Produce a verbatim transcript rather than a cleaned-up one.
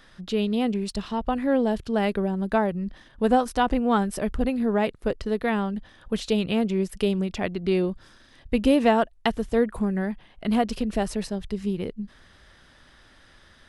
Jane Andrews to hop on her left leg around the garden, without stopping once or putting her right foot to the ground, which Jane Andrews gamely tried to do, but gave out at the third corner and had to confess herself defeated.